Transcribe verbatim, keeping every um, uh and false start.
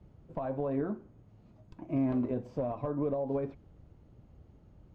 Five layer, and it's uh, hardwood all the way through.